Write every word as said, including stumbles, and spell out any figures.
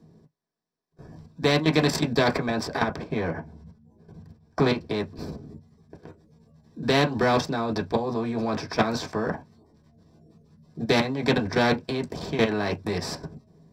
Then you're gonna see Documents app here. Click it. Then browse now the photo you want to transfer. Then you're gonna drag it here like this.